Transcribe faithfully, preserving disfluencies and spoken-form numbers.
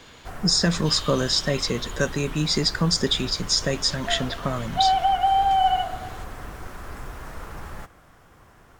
Several scholars stated that the abuses constituted state-sanctioned crimes.